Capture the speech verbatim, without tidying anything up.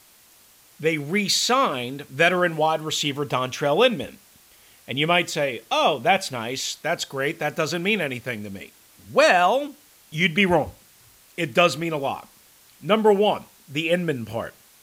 they re-signed veteran wide receiver Dontrelle Inman. And you might say, oh, that's nice, that's great, that doesn't mean anything to me. Well, you'd be wrong. It does mean a lot. Number one, the Inman part.